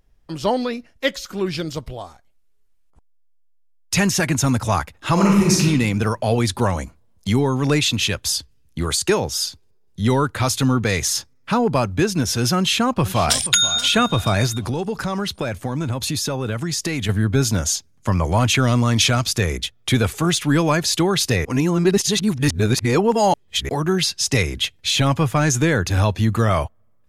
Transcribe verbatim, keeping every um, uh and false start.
Only. Exclusions apply. Ten seconds on the clock. How many things can you name that are always growing? Your relationships, your skills, your customer base. How about businesses on Shopify? Shopify. Shopify is the global commerce platform that helps you sell at every stage of your business. From the launch your online shop stage to the first real-life store stage. Orders stage. Shopify's there to help you grow.